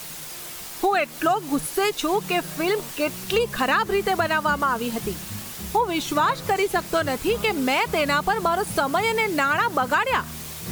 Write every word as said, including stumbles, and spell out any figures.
હું એટલો ગુસ્સે છું કે ફિલ્મ કેટલી ખરાબ રીતે બનાવવામાં આવી હતી. હું વિશ્વાસ કરી શકતો નથી કે મેં તેના પર મારો સમય અને નાણાં બગાડ્યા.